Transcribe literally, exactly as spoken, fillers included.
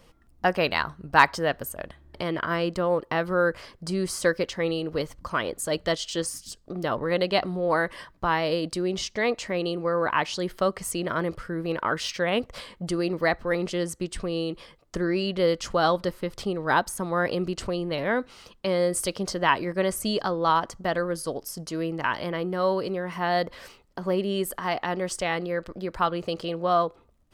Okay, now back to the episode. And I don't ever do circuit training with clients. Like, that's just, no, we're going to get more by doing strength training where we're actually focusing on improving our strength, doing rep ranges between three to twelve to fifteen reps, somewhere in between there, and sticking to that. You're going to see a lot better results doing that. And I know in your head, ladies, I understand you're you're probably thinking, well,